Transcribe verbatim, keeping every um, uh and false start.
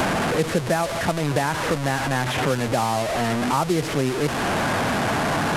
it's about coming back from that match for Nadal, and obviously it